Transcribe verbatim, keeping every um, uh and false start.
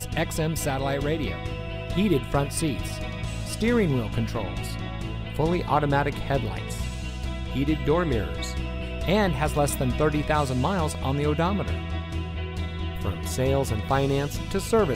X M satellite radio, heated front seats, steering wheel controls, fully automatic headlights, heated door mirrors, and has less than thirty thousand miles on the odometer. From sales and finance to service,